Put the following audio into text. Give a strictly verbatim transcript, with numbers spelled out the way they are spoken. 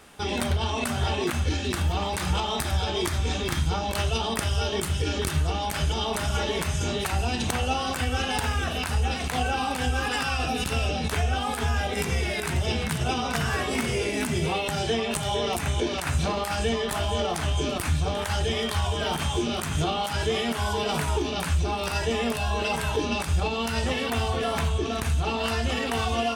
Hare Mawla, Hare Mawla, Hare Mawla.